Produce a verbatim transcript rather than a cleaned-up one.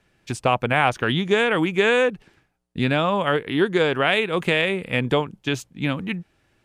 Just stop and ask, are you good? Are we good? You know, are you're good, right? Okay. And don't just, you know,